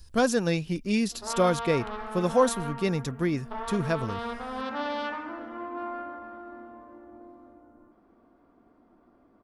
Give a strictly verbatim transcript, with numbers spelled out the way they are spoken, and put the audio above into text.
Presently, he eased Star's gait, for the horse was beginning to breathe too heavily.